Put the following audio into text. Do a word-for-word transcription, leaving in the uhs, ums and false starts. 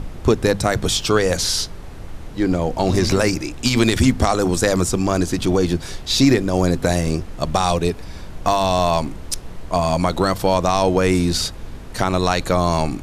put that type of stress, you know, on his lady. Even if he probably was having some money situations, she didn't know anything about it. Um, uh, my grandfather always kind of like um,